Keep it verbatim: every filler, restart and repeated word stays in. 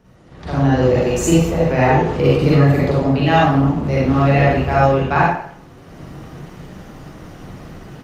una deuda que existe, es real, eh, tiene un efecto combinado, ¿no? De no haber aplicado el V A C